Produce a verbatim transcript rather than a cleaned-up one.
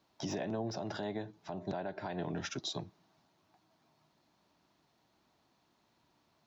Diese Änderungsanträge fanden leider keine Unterstützung.